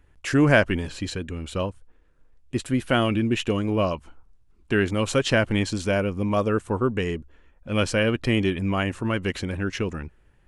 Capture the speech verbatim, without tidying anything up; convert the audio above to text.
True happiness, he said to himself, is to be found in bestowing love. There is no such happiness as that of the mother for her babe, unless I have attained it in mine for my vixen and her children.